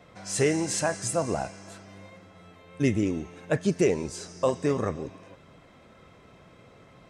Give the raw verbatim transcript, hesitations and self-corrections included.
Cent sacs de blat. Li diu, aquí tens el teu rebut.